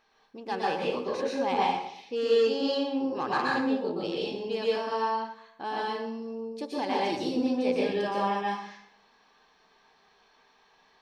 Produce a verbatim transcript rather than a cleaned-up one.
mình cảm thấy thiếu tốt sức khỏe. Thì khi món ăn thì mình cũng nghĩ đến việc uh, uh, sức khỏe là chỉ mình sẽ lựa chọn là